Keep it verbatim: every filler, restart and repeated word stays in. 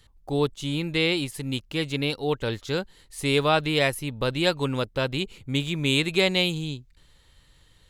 कोचीन दे इस निक्के जनेहे होटलै च सेवा दी ऐसी बधिया गुणवत्ता दी मिगी मेद गै नेईं ही!